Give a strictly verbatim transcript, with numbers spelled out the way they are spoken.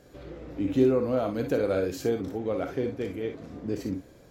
Y quiero nuevamente agradecer un poco a la gente que